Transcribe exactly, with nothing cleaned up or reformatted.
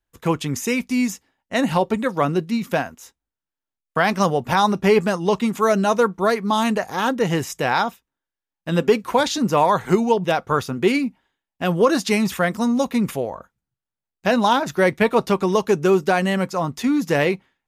coaching safeties, and helping to run the defense. Franklin will pound the pavement looking for another bright mind to add to his staff. And the big questions are, who will that person be? And what is James Franklin looking for? Penn Live's Greg Pickle took a look at those dynamics on Tuesday